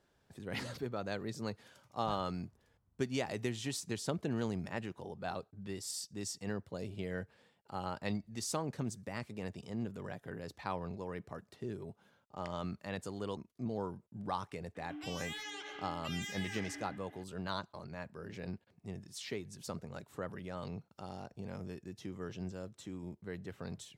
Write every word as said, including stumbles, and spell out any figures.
He's writing a bit about that recently. Um, but yeah, there's just there's something really magical about this this interplay here. Uh, and this song comes back again at the end of the record as Power and Glory Part Two, um, and it's a little more rockin' at that point. Um, and the Jimmy Scott vocals are not on that version. You know, it's shades of something like Forever Young. Uh, you know, the, the two versions of two very different